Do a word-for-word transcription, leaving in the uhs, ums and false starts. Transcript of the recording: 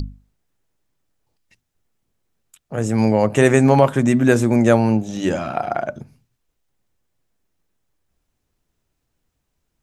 Vas-y, mon grand. Quel événement marque le début de la Seconde Guerre mondiale?